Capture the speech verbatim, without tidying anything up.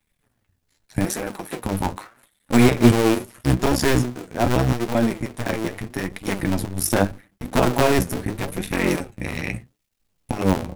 Se, se me complica un poco. Oye, y entonces, hablando igual de G T A, ya que, te, ya que nos gusta, ¿cuál, cuál es tu G T A preferido? Eh, uno,